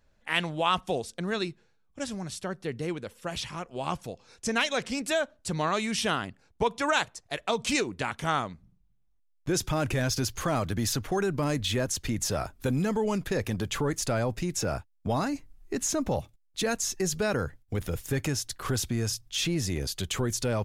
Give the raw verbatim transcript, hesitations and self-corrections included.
and waffles. And really, who doesn't want to start their day with a fresh, hot waffle? Tonight, La Quinta, tomorrow you shine. Book direct at L Q dot com. This podcast is proud to be supported by Jets Pizza, the number one pick in Detroit-style pizza. Why? It's simple. Jets is better. With the thickest, crispiest, cheesiest Detroit-style